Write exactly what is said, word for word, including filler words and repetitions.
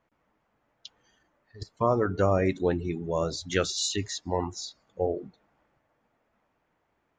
His father died when he was just six months old.